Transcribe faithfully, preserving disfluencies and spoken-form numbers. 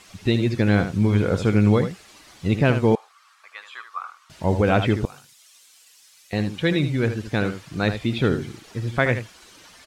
think it's gonna move a certain way, and you kind of go against your plan or without your plan. And TradingView has this kind of nice feature. It's in fact